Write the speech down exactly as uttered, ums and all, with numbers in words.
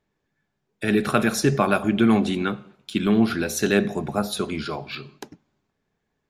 Elle est traversée par la rue Delandine qui longe la célèbre brasserie Georges.